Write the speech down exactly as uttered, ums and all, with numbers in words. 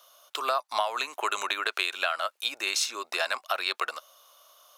ത്തുള്ള മൗളിംഗ് കൊടുമുടിയുടെ പേരിലാണ് ഈ ദേശീയോദ്യാനം അറിയപ്പെടുന്നത്.